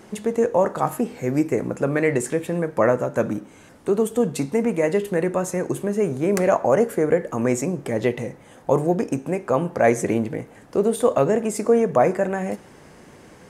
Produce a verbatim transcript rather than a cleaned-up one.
पे थे और काफ़ी हैवी थे, मतलब मैंने डिस्क्रिप्शन में पढ़ा था तभी। तो दोस्तों जितने भी गैजेट्स मेरे पास हैं उसमें से ये मेरा और एक फेवरेट अमेजिंग गैजेट है, और वो भी इतने कम प्राइस रेंज में। तो दोस्तों अगर किसी को ये बाई करना है